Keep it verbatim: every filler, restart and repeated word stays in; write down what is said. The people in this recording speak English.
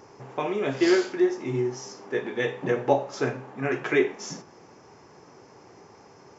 for me my favourite place is that that that box one you know the crates